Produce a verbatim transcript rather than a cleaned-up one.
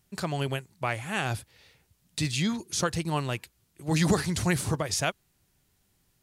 income only went by half, did you start taking on, like, were you working twenty-four by seven?